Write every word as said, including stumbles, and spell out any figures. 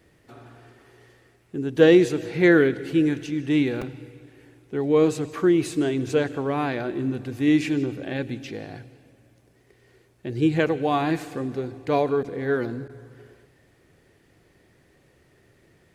In the days of Herod, king of Judea, there was a priest named Zechariah in the division of Abijah. And he had a wife from the daughter of Aaron.